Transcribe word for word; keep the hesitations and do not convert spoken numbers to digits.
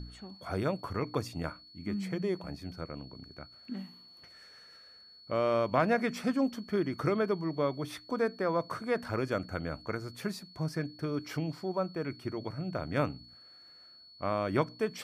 그렇죠. 과연 그럴 것이냐. 이게 음. 최대의 관심사라는 겁니다. 네. 어, 만약에 최종 투표율이 그럼에도 불구하고 십구 대 때와 크게 다르지 않다면 그래서 칠십 퍼센트 중후반대를 기록을 한다면 어, 역대